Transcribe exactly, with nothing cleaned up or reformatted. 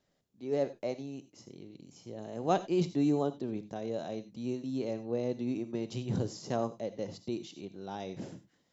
Do you have any savings? Yeah. At what age do you want to retire ideally, and where do you imagine yourself at that stage in life?